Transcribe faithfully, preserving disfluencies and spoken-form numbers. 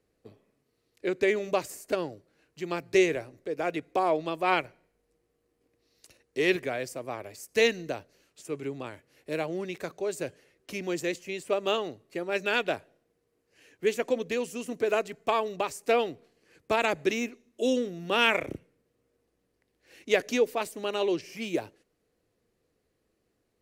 Eu tenho um bastão de madeira, um pedaço de pau, uma vara. Erga essa vara, estenda sobre o mar. Era a única coisa que Moisés tinha em sua mão, não tinha mais nada. Veja como Deus usa um pedaço de pau, um bastão, para abrir um mar. E aqui eu faço uma analogia.